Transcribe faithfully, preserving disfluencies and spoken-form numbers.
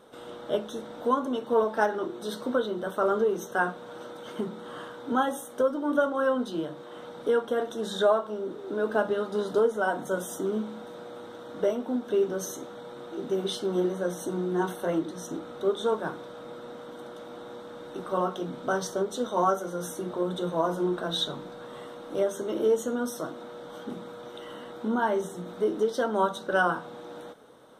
é que quando me colocaram no... Desculpa, gente, tá falando isso, tá? Mas todo mundo vai morrer um dia. Eu quero que joguem o meu cabelo dos dois lados assim, bem comprido assim, e deixem eles assim na frente, assim, todo jogado. E coloquem bastante rosas, assim, cor de rosa no caixão. Esse, esse é o meu sonho. Mas de, deixa a morte pra lá.